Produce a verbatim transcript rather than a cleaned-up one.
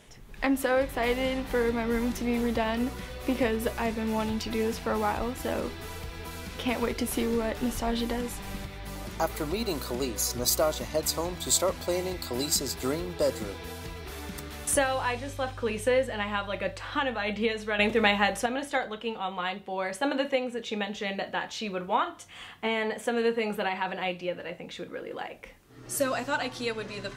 I'm so excited for my room to be redone because I've been wanting to do this for a while, so can't wait to see what Nastasia does. After meeting Khalees, Nastasia heads home to start planning Khalees' dream bedroom. So I just left Khalees' and I have like a ton of ideas running through my head, so I'm going to start looking online for some of the things that she mentioned that she would want and some of the things that I have an idea that I think she would really like. So I thought IKEA would be the